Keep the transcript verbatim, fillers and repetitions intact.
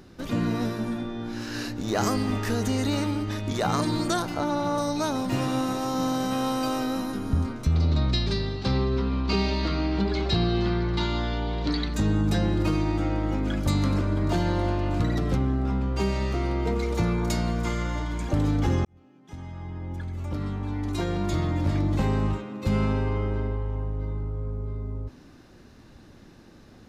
Yan kaderim, yanda ağlama.